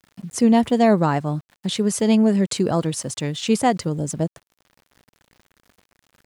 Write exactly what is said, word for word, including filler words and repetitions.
Soon after their arrival, as she was sitting with her two elder sisters, she said to Elizabeth,